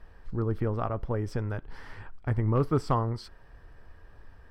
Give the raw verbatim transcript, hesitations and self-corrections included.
really feels out of place, and that I think most of the songs